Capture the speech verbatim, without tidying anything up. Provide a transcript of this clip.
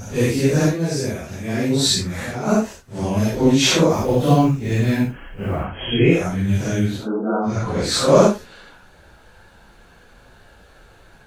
je tady mezera, tak já ji musím nechat volné políčko a potom jeden, dva, tři, aby mě tady udělal takový schod.